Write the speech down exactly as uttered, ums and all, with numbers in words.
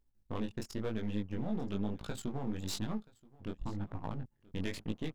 Dans les festivals de musique du monde, on demande très souvent aux musiciens de prendre la parole et d'expliquer